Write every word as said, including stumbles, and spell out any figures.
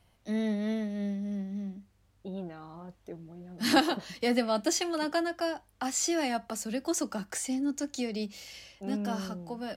うんうんうんうんうん、いいなって思いながらいやでも私もなかなか足はやっぱそれこそ学生の時よりなんか運べ、